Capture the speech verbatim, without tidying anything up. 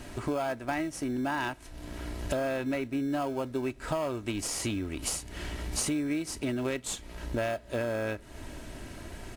who are advanced in math uh, maybe know what do we call these series. Series in which the uh,